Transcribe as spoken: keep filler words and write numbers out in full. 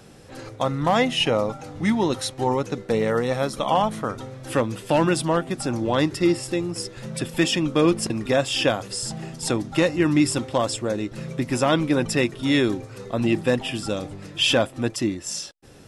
On my show, we will explore what the Bay Area has to offer, from farmers markets and wine tastings to fishing boats and guest chefs. So get your mise en place ready, because I'm going to take you on the adventures of Chef Matisse.